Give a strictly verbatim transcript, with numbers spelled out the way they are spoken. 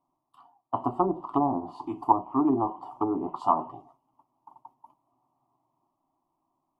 At the first glance, it was really not very exciting.